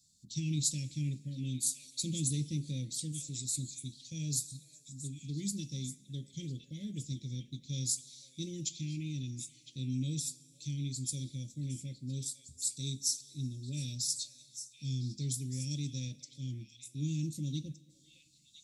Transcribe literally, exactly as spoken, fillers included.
county-style county departments, sometimes they think of service resistance because the, the reason that they, they're kind of required to think of it because in Orange County and in, in most counties in Southern California, in fact, most states in the West, um, there's the reality that, um, one, from a legal